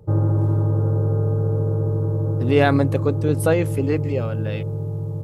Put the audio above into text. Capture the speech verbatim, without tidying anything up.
ليه يا عم، انت كنت بتصيف في ليبيا ولا ايه؟